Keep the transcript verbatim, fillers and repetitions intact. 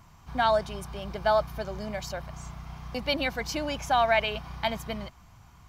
Technologies being developed for the lunar surface. We've been here for two weeks already, and it's been